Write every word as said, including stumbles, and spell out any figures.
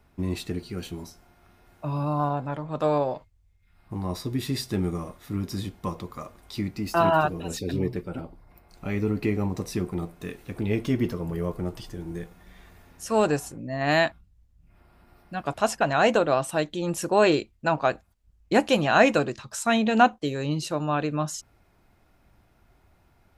面してる気がします。ああ、なるほど。あの遊びシステムがフルーツジッパーとかキューティーストリートああ、とかを出し確かに。始めてからアイドル系がまた強くなって逆に エーケービー とかも弱くなってきてるんで、そうですね。なんか確かにアイドルは最近すごい、なんか、やけにアイドルたくさんいるなっていう印象もあります。